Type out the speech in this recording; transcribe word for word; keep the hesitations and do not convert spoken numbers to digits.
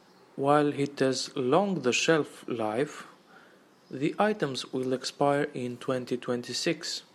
While it has long the shelf life, the items will expire in twenty twenty-six.